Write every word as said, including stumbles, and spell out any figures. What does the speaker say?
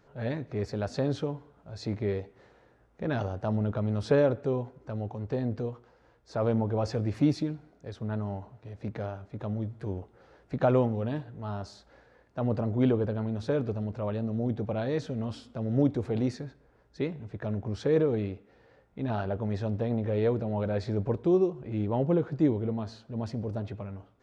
¿eh? que es el ascenso. Así que, que nada, estamos en el camino certo, estamos contentos, sabemos que va a ser difícil, es un ano que fica, fica, muito, fica longo, né? Mas estamos tranquilos que está caminho certo, estamos trabalhando muito para isso, nós estamos muito felizes, ¿sí? De ficar no cruzeiro e, e nada, a comissão técnica e eu estamos agradecidos por tudo e vamos pelo objetivo, que é o mais, o mais importante para nós.